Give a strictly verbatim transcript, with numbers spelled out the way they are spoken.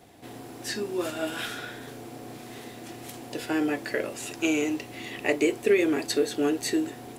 to uh, define my curls. And I did three of my twists, one, two,